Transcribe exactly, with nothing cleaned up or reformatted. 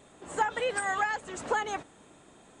Somebody to arrest. There's plenty of